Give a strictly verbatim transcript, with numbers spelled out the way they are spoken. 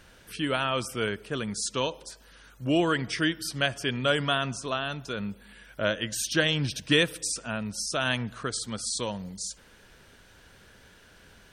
A few hours the killing stopped. Warring troops met in no man's land and uh, exchanged gifts and sang Christmas songs.